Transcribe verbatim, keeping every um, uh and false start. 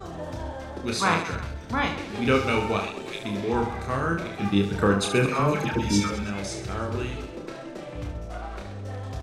with Sandra. Right. right. We don't know what. It could be more Picard. It could be a Picard spin-off. It could be something else entirely.